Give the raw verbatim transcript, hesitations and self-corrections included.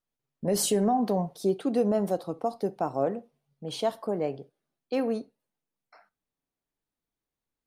Monsieur Mandon, qui est tout de même votre porte-parole, mes chers collègues. Eh oui